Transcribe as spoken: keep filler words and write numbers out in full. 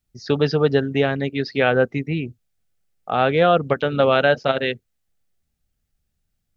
सुबह सुबह जल्दी आने की उसकी आदत ही थी। आ गया और बटन दबा रहा है सारे।